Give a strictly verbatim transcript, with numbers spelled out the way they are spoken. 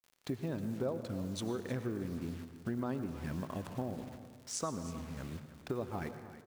To him, bell tones were ever ringing, reminding him of home, summoning him to the height